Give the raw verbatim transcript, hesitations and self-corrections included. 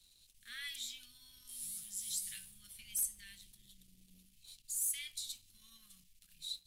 Agioso estragou a felicidade dos dois. Sete de copas.